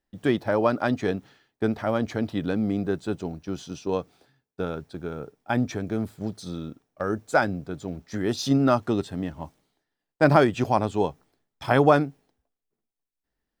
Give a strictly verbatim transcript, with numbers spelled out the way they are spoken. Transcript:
对台湾安全跟台湾全体人民的这种就是说的这个安全跟福祉而战的这种决心呢、啊，各个层面哈。但他有一句话，他说：“台湾